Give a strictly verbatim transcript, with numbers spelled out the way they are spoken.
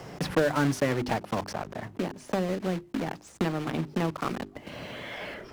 For unsavvy tech folks out there. Yes, so, like, yes, never mind. No comment.